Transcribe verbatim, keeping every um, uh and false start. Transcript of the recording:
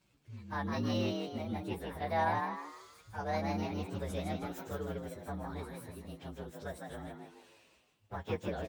A není, není zahradách, ale není ani skutečně tam skoro, kdyby se tam mohli zjistit někam do stromy. Pak je to